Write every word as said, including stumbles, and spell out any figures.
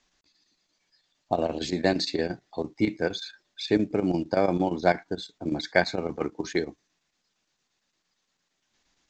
A la residència, el Tites sempre muntava molts actes amb escassa repercussió.